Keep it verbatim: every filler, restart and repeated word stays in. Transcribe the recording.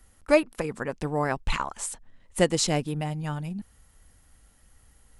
"Great favorite at the royal palace," said the Shaggy Man, yawning.